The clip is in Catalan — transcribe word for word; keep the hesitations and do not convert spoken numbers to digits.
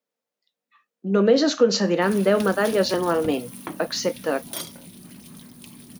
Només es concediran deu medalles anualment, excepte